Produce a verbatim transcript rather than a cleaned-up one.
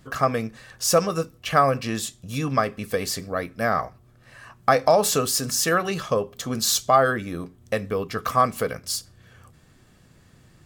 overcoming some of the challenges you might be facing right now. I also sincerely hope to inspire you and build your confidence.